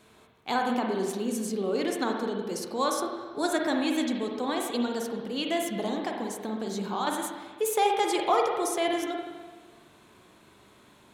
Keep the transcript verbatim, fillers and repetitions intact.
Ela tem cabelos lisos e loiros na altura do pescoço, usa camisa de botões e mangas compridas, branca com estampas de rosas e cerca de oito pulseiras no